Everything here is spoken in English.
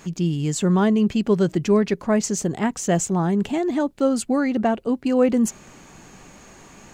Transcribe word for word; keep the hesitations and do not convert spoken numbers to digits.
E D is reminding people that the Georgia Crisis and Access Line can help those worried about opioid and